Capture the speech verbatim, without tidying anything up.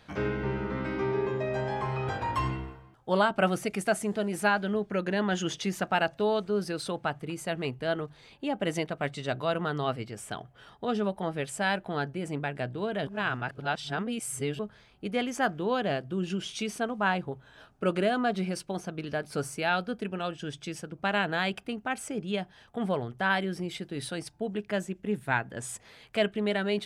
Olá para você que está sintonizado no programa Justiça para Todos. Eu sou Patrícia Armentano e apresento a partir de agora uma nova edição. Hoje eu vou conversar com a desembargadora Ramacula Chamisejo, idealizadora do Justiça no Bairro, programa de responsabilidade social do Tribunal de Justiça do Paraná e que tem parceria com voluntários e instituições públicas e privadas. Quero primeiramente